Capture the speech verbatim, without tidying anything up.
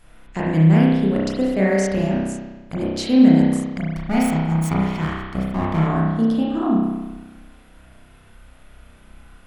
At midnight, he went to the Ferris dance, and at two minutes and three seconds and a half before dawn, he came home.